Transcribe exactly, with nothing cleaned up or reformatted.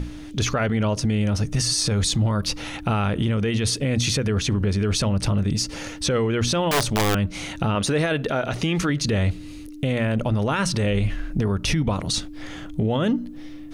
describing it all to me, and I was like, this is so smart. Uh, you know, they just, and she said they were super busy. They were selling a ton of these. So they were selling all this wine. Um, so they had a, a theme for each day. And on the last day, there were two bottles. One